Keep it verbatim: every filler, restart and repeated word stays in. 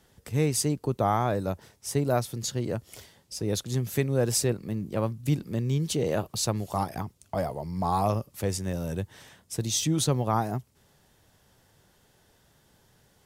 hey, se Godard, eller se Lars von Trier. Så jeg skulle ligesom finde ud af det selv, men jeg var vild med ninjaer og samuraier, og jeg var meget fascineret af det. Så de syv samuraier,